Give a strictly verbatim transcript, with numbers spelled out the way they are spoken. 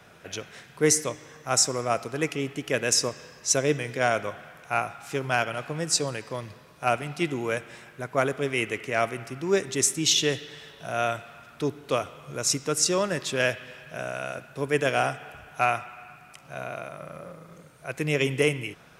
Questo ha sollevato delle critiche, adesso saremo in grado a firmare una convenzione con A ventidue, la quale prevede che A ventidue gestisce uh, tutta la situazione, cioè uh, provvederà a, uh, a tenere indenni